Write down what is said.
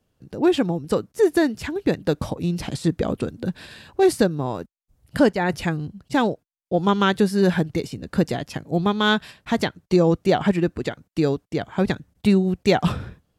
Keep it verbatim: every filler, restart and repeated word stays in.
的？为什么我们走字正腔圆的口音才是标准的？为什么客家腔，像我我妈妈就是很典型的客家腔，我妈妈她讲丢掉，她绝对不讲丢掉，她会讲丢掉，